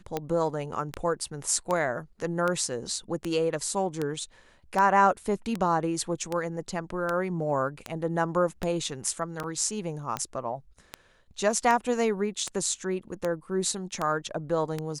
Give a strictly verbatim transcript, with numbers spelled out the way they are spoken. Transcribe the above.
building on Portsmouth Square, the nurses, with the aid of soldiers, got out fifty bodies which were in the temporary morgue and a number of patients from the receiving hospital. Just after they reached the street with their gruesome charge, a building was